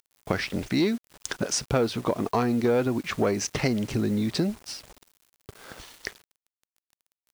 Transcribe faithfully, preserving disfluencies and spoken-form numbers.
Question for you. Let's suppose we've got an iron girder which weighs ten kilonewtons.